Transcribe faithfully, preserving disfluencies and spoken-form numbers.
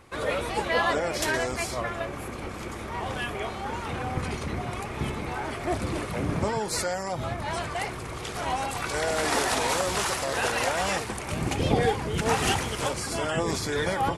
There she is. Hello, Sarah. There you go. Look at that there, eh? That's Sarah. See you there.